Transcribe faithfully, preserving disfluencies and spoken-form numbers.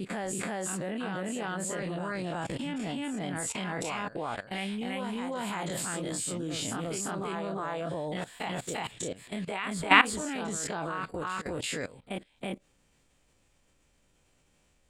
because, because I'm going to be honest, I'm worrying about the contaminants in our tap water. And I knew, and I, knew I had to find a solution, something, something reliable and effective. effective. And that's, and that's when I discovered AquaTru. And, and